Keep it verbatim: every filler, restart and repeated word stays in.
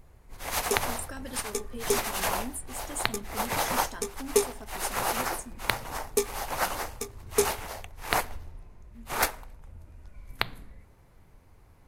Die Aufgabe des Europäischen Parlaments ist es, einen politischen Standpunkt zur Verfassung zu beziehen.